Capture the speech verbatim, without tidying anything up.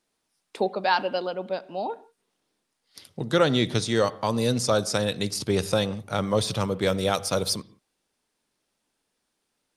talk about it a little bit more. Well, good on you, because you're on the inside saying it needs to be a thing. Um, most of the time it'd be on the outside of some